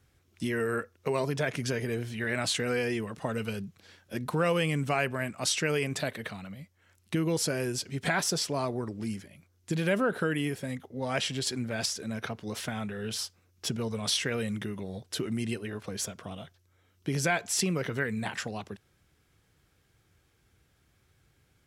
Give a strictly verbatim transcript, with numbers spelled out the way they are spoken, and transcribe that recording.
You're a wealthy tech executive. You're in Australia. You are part of a, a growing and vibrant Australian tech economy. Google says, if you pass this law, we're leaving. Did it ever occur to you to think, well, I should just invest in a couple of founders to build an Australian Google to immediately replace that product? Because that seemed like a very natural opportunity.